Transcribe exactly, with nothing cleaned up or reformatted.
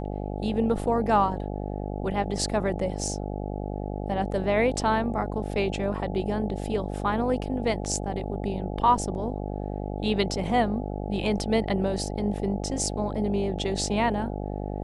even before God, would have discovered this, that at the very time Barkilphedro had begun to feel finally convinced that it would be impossible, even to him, the intimate and most infinitesimal enemy of Josiana,